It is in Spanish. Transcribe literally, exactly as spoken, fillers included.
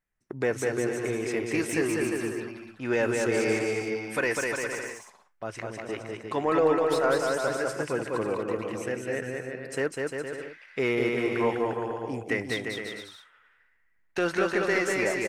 verse, verse, eh, sentirse débil y verse fresco. Básicamente, ¿cómo lo, lo sabes? ¿Sabes? Pues el color tiene que ser, ser, ser, ser eh, rojo intenso. Entonces, lo que te decía,